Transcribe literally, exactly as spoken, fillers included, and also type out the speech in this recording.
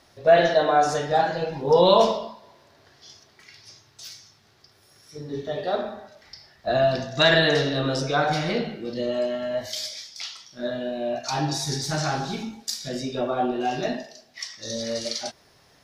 በርዝ ለማዘጋት ደግሞ እንድጠቀም በር ለመዝጋት ያህል ወደ አንድ ስልሳ ሳንቲም ከዚህ ገባ እንላለን